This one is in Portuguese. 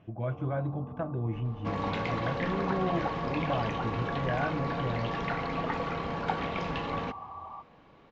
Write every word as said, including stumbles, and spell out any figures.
Eu gosto de jogar no computador hoje em dia. Eu gosto do, do básico, G T A, né? Que é